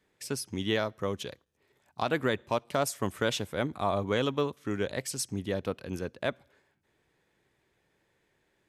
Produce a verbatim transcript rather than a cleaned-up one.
Access Media project. Other great podcasts from Fresh F M are available through the access media dot n z app